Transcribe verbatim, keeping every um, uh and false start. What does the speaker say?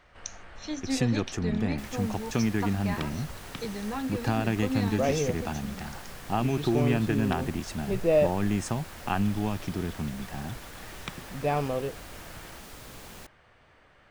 핵심 접촉인데 좀 걱정이 되긴 한데 무탈하게 견뎌주시기를 바랍니다. 아무 도움이 안 되는 아들이지만 멀리서 안부와 기도를 보냅니다.